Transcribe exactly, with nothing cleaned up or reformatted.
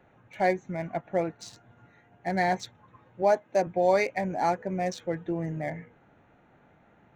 tribesmen approached and asked what the boy and the alchemist were doing there.